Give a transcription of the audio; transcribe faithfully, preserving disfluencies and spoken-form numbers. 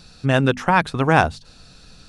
Mend the tracks of the rest.